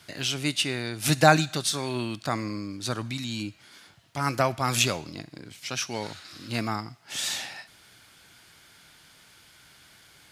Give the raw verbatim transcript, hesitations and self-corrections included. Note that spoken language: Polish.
że wiecie, wydali to, co tam zarobili, Pan dał, Pan wziął, nie? Przeszło, nie ma.